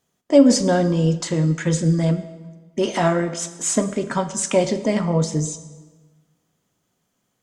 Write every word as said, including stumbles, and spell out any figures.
There was no need to imprison them. The Arabs simply confiscated their horses.